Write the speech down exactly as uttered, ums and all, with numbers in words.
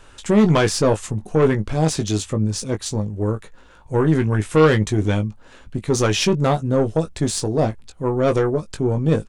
restrained myself from quoting passages from this excellent work, or even referring to them, because I should not know what to select, or rather what to omit.